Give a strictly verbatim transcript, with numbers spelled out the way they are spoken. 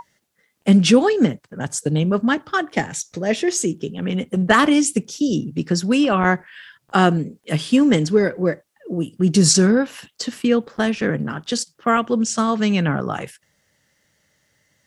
Enjoyment. That's the name of my podcast, Pleasure Seeking. I mean, that is the key, because we are um, humans. We're, we're, we, we deserve to feel pleasure, and not just problem solving in our life.